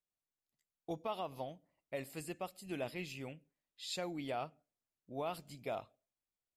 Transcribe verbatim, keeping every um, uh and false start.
Auparavant, elle faisait partie de la région Chaouia-Ouardigha.